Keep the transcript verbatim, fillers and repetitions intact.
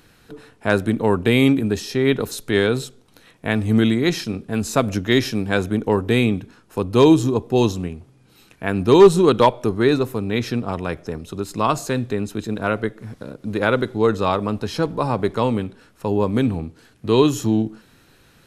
has been ordained in the shade of spears, and humiliation and subjugation has been ordained for those who oppose me. And those who adopt the ways of a nation are like them. So this last sentence, which in Arabic, uh, the Arabic words are, Man tashabbaha biqawmin fahuwa minhum. Those who